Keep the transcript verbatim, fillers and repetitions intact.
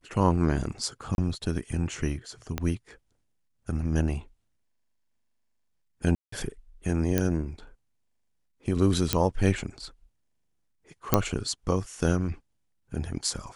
strong man succumbs to the intrigues of the weak and the many. And if in the end he loses all patience, he crushes both them and himself.